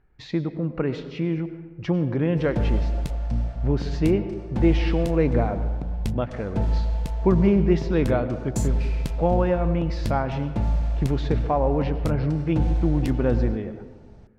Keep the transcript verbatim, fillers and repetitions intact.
sido com o prestígio de um grande artista. Você deixou um legado. Bacana isso. Por meio desse legado, Pepeu, qual é a mensagem que você fala hoje para a juventude brasileira?